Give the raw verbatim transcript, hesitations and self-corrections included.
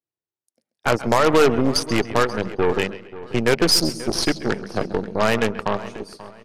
As Marlowe leaves the apartment building, he notices the superintendent lying unconscious.